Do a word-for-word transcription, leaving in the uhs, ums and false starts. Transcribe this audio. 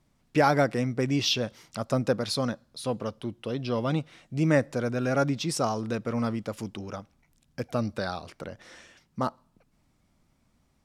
piaga che impedisce a tante persone, soprattutto ai giovani, di mettere delle radici salde per una vita futura e tante altre. Ma